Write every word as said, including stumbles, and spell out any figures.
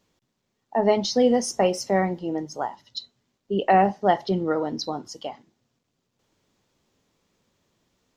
Eventually the spacefaring humans left, the Earth left in ruins once again.